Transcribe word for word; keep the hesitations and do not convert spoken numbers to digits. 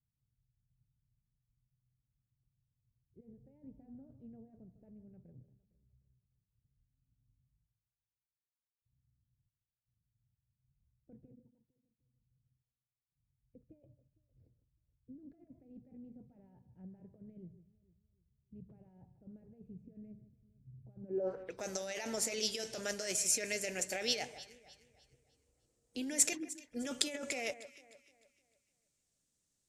Les estoy avisando y no voy a contestar ninguna pregunta. Porque es que nunca les pedí permiso para andar con él, ni para tomar decisiones cuando, lo, cuando éramos él y yo tomando decisiones de nuestra vida. Y no es que no quiero que